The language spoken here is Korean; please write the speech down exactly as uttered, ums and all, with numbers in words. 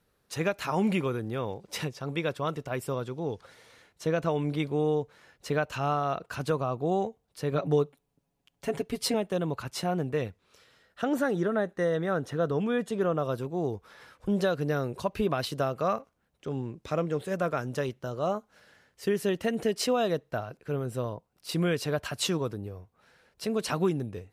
제가 다 옮기거든요. 제 장비가 저한테 다 있어가지고 제가 다 옮기고 제가 다 가져가고 제가 뭐 텐트 피칭할 때는 뭐 같이 하는데 항상 일어날 때면 제가 너무 일찍 일어나가지고 혼자 그냥 커피 마시다가 좀 바람 좀 쐬다가 앉아있다가 슬슬 텐트 치워야겠다 그러면서 짐을 제가 다 치우거든요. 친구 자고 있는데